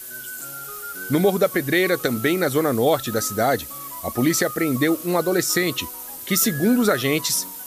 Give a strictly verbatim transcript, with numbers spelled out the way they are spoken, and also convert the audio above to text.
No Morro da Pedreira, também na zona norte da cidade, a polícia apreendeu um adolescente que, segundo os agentes,